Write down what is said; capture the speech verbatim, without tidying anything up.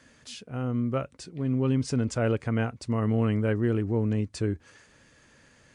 Um, but when Williamson and Taylor come out tomorrow morning, they really will need to